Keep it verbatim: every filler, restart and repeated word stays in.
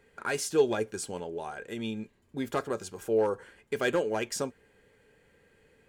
I still like this one a lot. I mean, we've talked about this before. If I don't like something,